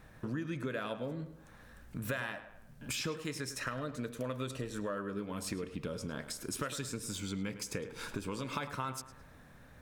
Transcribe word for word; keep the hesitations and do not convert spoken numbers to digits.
really good album that showcases talent, and it's one of those cases where I really want to see what he does next, especially since this was a mixtape. This wasn't high concept.